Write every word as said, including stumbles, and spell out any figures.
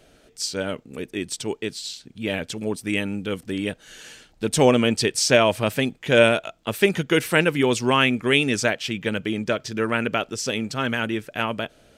It's uh, it, it's to, it's yeah towards the end of the uh, the tournament itself. I think uh, I think a good friend of yours, Ryan Green, is actually going to be inducted around about the same time. How do you how about